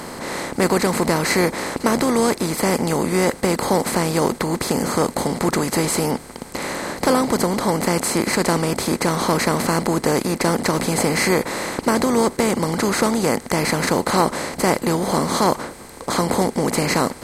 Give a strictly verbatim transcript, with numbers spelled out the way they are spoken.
美国政府表示，马杜罗已在纽约被控犯有毒品和恐怖主义罪行。特朗普总统在其社交媒体账号上发布的一张照片显示，马杜罗被蒙住双眼，戴上手铐，在硫磺号航空母舰上。